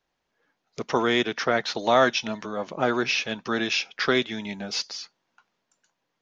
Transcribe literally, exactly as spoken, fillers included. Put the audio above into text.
The parade attracts a large number of Irish and British trade unionists.